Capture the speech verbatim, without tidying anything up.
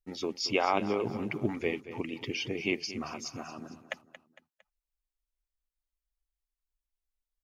soziale und umweltpolitische Hilfsmaßnahmen.